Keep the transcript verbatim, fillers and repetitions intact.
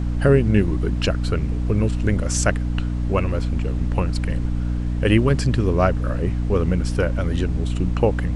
Harry knew that Jackson would not linger a second when a messenger from Points came, and he went into the library where the minister and the general stood talking.